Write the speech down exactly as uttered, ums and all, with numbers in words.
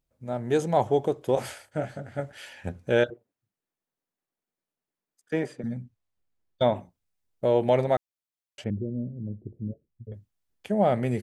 Na mesma rua que eu tô. É, sim, sim. Não, eu moro numa que é uma mini